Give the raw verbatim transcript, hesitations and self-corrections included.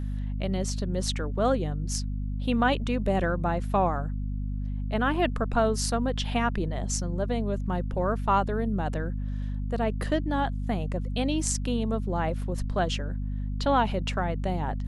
and as to Mister Williams, he might do better by far. And I had proposed so much happiness in living with my poor father and mother that I could not think of any scheme of life with pleasure till I had tried that.